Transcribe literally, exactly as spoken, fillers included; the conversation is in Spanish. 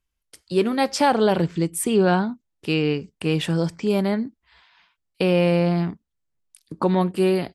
Y en una charla reflexiva que, que ellos dos tienen, eh, como que